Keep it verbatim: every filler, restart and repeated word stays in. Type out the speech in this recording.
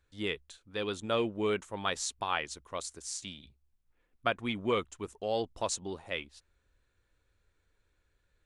Yet there was no word from my spies across the sea, but we worked with all possible haste.